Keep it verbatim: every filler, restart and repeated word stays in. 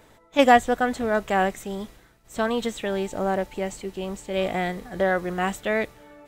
Hey guys, welcome to Rogue Galaxy. Sony just released a lot of P S two games today and they're remastered.